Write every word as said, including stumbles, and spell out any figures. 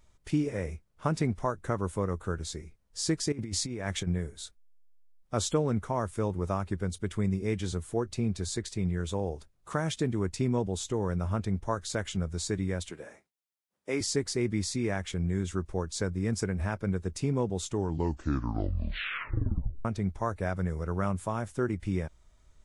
P A, Hunting Park cover photo courtesy, six A B C Action News. A stolen car filled with occupants between the ages of fourteen to sixteen years old, crashed into a T-Mobile store in the Hunting Park section of the city yesterday. A six A B C Action News report said the incident happened at the T-Mobile store located on Hunting Park Avenue at around five thirty p m